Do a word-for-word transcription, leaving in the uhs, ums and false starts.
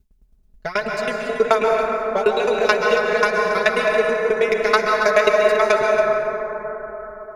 कांचीपुरम पल्लव राज्यक राजधानी के रूप में काज करैत छल।